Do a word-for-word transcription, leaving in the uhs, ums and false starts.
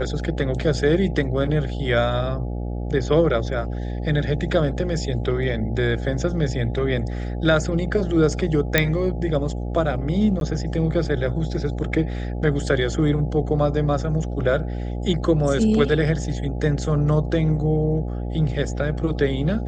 esfuerzos que tengo que hacer y tengo energía de sobra, o sea, energéticamente me siento bien, de defensas me siento bien. Las únicas dudas que yo tengo, digamos, para mí, no sé si tengo que hacerle ajustes, es porque me gustaría subir un poco más de masa muscular y como después del Sí, ejercicio intenso no tengo ingesta de proteína,